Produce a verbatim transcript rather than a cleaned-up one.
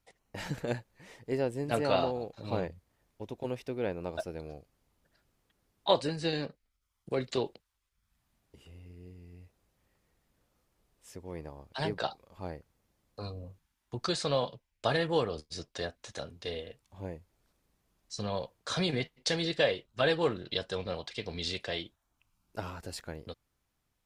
え、じゃあ全然あなんか、の、はい。うん。男の人ぐらいの長さでも。あ、全然、割と、えー、すごいな。あ、なえ、んか、はい。うん。僕、その、バレーボールをずっとやってたんで、はい。その、髪めっちゃ短い、バレーボールやってる女の子って結構短いああ、確かに。の